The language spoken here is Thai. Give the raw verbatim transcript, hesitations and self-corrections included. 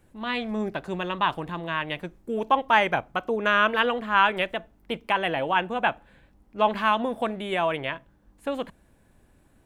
ไม่มึงแต่คือมันลำบากคนทำงานไงคือกูต้องไปแบบประตูน้ำร้านรองเท้าอย่างเงี้ยจะติดกันหลายๆวันเพื่อแบบรองเท้ามึงคนเดียวอย่างเงี้ยซึ่งสุด